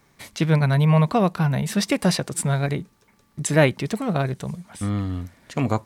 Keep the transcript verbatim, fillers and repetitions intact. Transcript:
自分が何者か分からない、そして他者とつながりづらいというところがあると思います。うん、しかも学